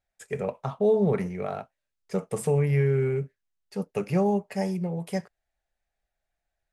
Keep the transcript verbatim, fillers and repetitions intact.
ですけど、アホウモリは、ちょっとそういう、ちょっと業界のお客